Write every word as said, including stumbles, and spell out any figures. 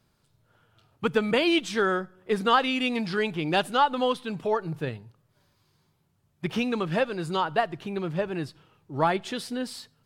But the major is not eating and drinking. That's not the most important thing. The kingdom of heaven is not that. The kingdom of heaven is righteousness,